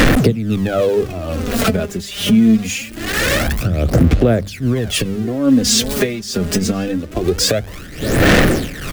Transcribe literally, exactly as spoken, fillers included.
getting to know uh, about this huge, uh, complex, rich, enormous space of design in the public sector.